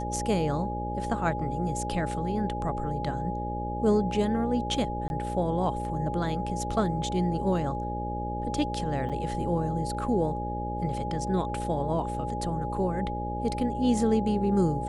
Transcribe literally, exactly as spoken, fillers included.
scale, if the hardening is carefully and properly done, will generally chip and fall off when the blank is plunged in the oil, particularly if the oil is cool, and if it does not fall off of its own accord, it can easily be removed